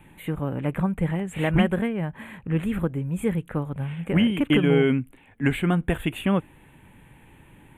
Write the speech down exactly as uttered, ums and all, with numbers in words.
sur euh, la Grande Thérèse, la oui. Madre, euh, le livre des miséricordes. Oui, Quelques et le, le chemin de perfection.